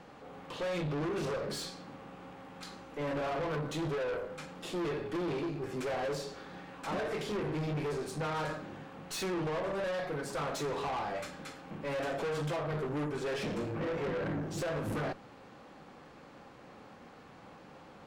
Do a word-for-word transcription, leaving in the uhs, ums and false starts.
playing blues licks. And uh, I want to do the key of B with you guys. I like the key of B because it's not too low in the neck and it's not too high. And of course I'm talking about the root position right here, seventh fret.